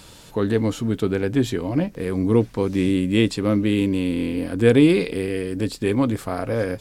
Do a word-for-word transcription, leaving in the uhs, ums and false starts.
Cogliamo subito delle adesioni e un gruppo di dieci bambini aderì e decidemmo di fare